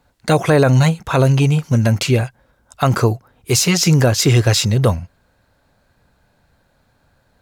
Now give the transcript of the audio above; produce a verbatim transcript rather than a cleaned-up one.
दावख्लायलांनाय फालांगिनि मोनदांथिया आंखौ एसे जिंगा सिहोगासिनो दं।